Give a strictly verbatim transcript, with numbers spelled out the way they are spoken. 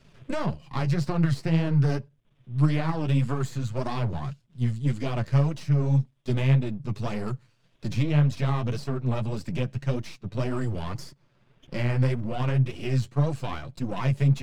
No, I just understand that reality versus what I want. You've, you've got a coach who demanded the player. The G M's job at a certain level is to get the coach the player he wants, and they wanted his profile. Do I think